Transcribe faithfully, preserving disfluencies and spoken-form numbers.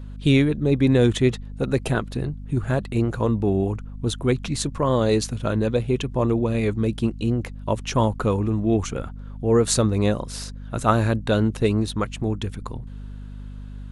Here it may be noted that the captain, who had ink on board, was greatly surprised that I never hit upon a way of making ink of charcoal and water, or of something else, as I had done things much more difficult.